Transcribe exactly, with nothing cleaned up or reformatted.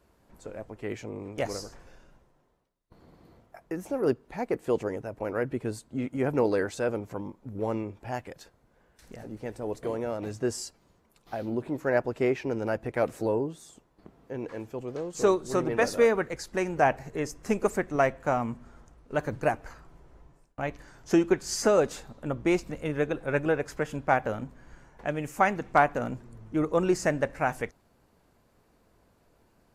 So application, yes. whatever. It's not really packet filtering at that point, right? Because you, you have no layer seven from one packet. Yeah. You can't tell what's going on. Is this, I'm looking for an application and then I pick out flows and, and filter those? So, so the best way I would explain that is think of it like, um, like a grep, right? So you could search, you know, based on a regular, regular expression pattern, and when you find that pattern, you would only send the traffic.